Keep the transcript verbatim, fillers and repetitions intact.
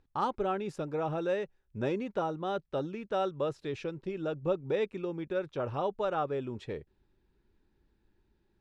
આ પ્રાણીસંગ્રહાલય નૈનીતાલમાં તલ્લીતાલ બસ સ્ટેશનથી લગભગ બે કિલોમીટર ચઢાવ પર આવેલું છે.